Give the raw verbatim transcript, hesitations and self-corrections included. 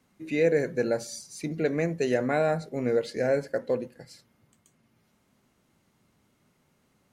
Difiere de las simplemente llamadas universidades católicas.